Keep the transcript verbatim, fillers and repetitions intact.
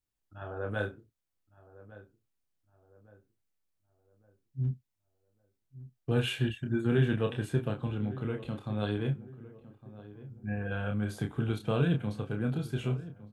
Mm. Ouais, je suis, je suis désolé, je vais devoir te laisser. Par contre, j'ai mon coloc qui est en train d'arriver. Mais, euh, mais c'était cool de se parler et puis on se rappelle bientôt, c'était chaud.